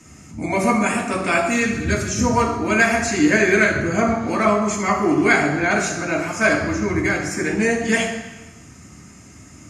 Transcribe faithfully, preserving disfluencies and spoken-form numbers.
وما فما حتى تعطيل لا في الشغل ولا حتى شيء. هذه راه توهم وراه مش معقول. واحد ما يعرفش من الحقائق وشنو اللي قاعد يصير هنا يحكي